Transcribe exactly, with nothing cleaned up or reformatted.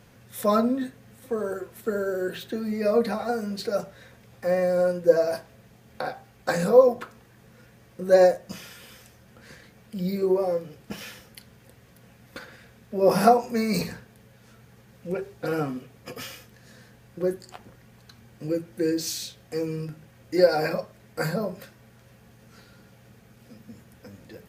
fund for for studio time and stuff, and uh, I I hope that you um, will help me with um with with this, and yeah, I hope I hope.